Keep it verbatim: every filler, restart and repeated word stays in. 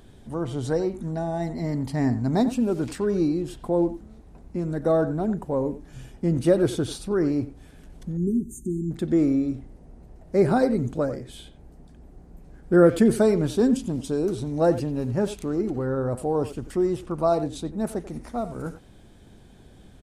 verses eight, nine, and ten. The mention of the trees, quote, in the garden, unquote, in Genesis three, needs them to be a hiding place. There are two famous instances in legend and history where a forest of trees provided significant cover